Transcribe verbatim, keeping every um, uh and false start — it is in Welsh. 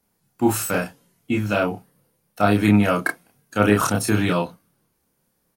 bwffe, iddew, dau finiog, goruwch naturiol.